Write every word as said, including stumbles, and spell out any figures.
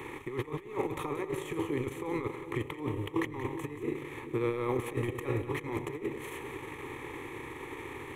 Et aujourd'hui, on travaille sur une forme plutôt documentée, euh, on fait du théâtre documenté.